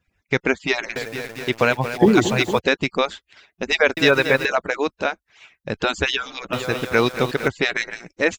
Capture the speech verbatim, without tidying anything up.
¿Qué prefieres? Y ponemos como casos hipotéticos. Es divertido, depende de la pregunta. Entonces yo, no sé, te pregunto, ¿qué prefieres? ¿Esto